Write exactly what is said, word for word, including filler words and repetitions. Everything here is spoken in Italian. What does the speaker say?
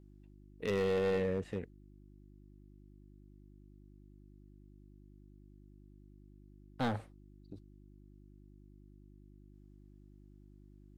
E sì. Ah,